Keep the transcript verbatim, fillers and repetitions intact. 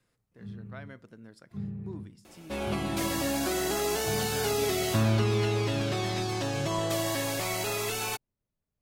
There's your environment, but then there's like movies, T V.